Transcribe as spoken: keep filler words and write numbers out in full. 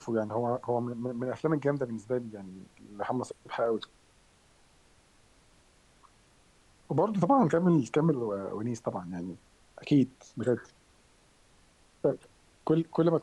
يعني هو هو من, من الافلام الجامده بالنسبه لي يعني لمحمد صبحي قوي. وبرضه طبعا كامل كامل و- ونيس طبعا يعني اكيد بجد. كل كل ما